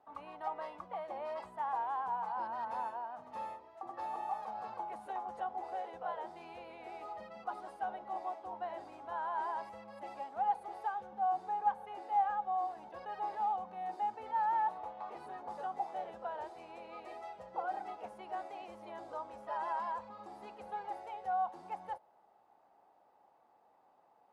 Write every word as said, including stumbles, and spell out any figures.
ni no me interesa. Que soy mucha mujer para ti, más no saben cómo tú me mimas. Sé que no eres un santo, pero así te amo y yo te doy lo que me pidas. Que soy mucha mujer para ti, por mí que sigan diciendo misa. Si quiso el destino que estés